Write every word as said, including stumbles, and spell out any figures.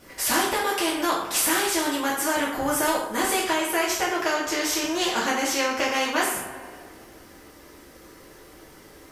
埼玉県の喜斎場にまつわる講座をなぜ開催したのかを中心にお話を伺います。